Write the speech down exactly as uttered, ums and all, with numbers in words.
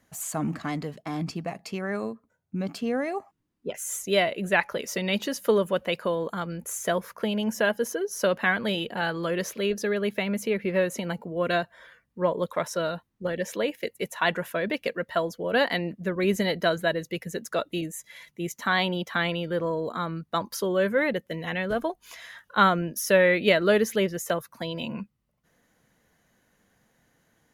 some kind of antibacterial material? Yes, yeah, exactly. So nature's full of what they call um, self-cleaning surfaces. So apparently uh, lotus leaves are really famous here. If you've ever seen like water roll across a lotus leaf, it, it's hydrophobic, it repels water, and the reason it does that is because it's got these these tiny tiny little um, bumps all over it at the nano level. Um, so yeah, lotus leaves are self-cleaning.